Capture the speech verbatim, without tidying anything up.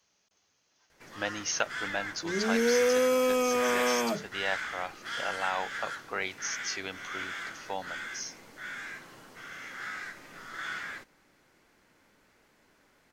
Many supplemental type certificates exist for the aircraft that allow upgrades to improve performance.